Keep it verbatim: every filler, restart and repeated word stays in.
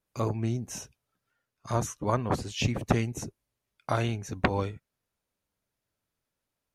“Oh, Meens?” asked one of the chieftains, eyeing the boy.